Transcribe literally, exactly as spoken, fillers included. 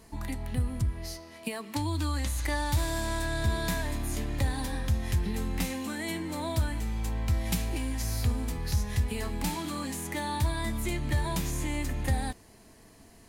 Укреплюсь, я буду искать тебя, любимый мой Иисус. Я буду искать тебя всегда.